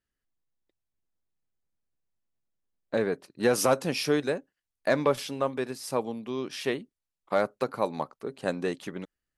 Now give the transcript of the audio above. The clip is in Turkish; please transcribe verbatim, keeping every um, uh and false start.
Evet. Ya zaten şöyle en başından beri savunduğu şey hayatta kalmaktı. Kendi ekibini